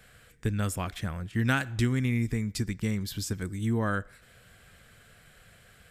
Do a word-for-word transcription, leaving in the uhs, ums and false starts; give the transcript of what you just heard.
the Nuzlocke challenge. You're not doing anything to the game specifically. You are